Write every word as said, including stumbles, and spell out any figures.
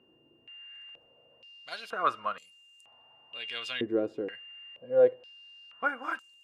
Imagine if that was money. Like, it was on your dresser. And you're like, wait, what?